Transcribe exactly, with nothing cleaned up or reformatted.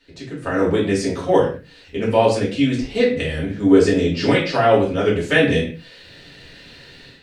to confront a witness in court. It involves an accused hitman who was in a joint trial with another defendant.